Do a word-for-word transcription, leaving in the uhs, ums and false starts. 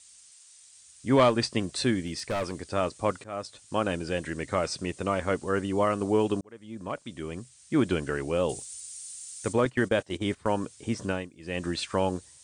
You are listening to the Scars and Guitars podcast. My name is Andrew Mackay-Smith, and I hope wherever you are in the world and whatever you might be doing, you are doing very well. The bloke you're about to hear from, his name is Andrew Strong,